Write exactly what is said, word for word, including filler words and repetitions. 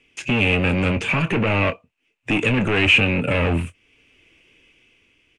scheme, and then talk about the integration of